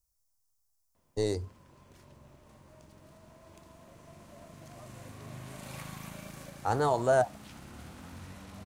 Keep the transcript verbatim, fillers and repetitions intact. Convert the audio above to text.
ايه؟ انا والله